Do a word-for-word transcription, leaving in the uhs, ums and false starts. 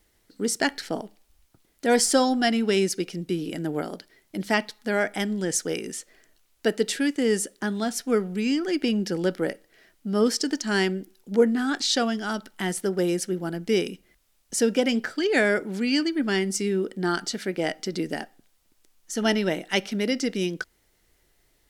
respectful. There are so many ways we can be in the world. In fact, there are endless ways. But the truth is, unless we're really being deliberate, most of the time, we're not showing up as the ways we want to be. So getting clear really reminds you not to forget to do that. So anyway, I committed to being